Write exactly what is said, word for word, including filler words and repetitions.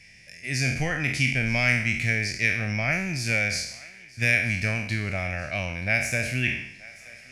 is important to keep in mind because it reminds us that we don't do it on our own. And that's that's really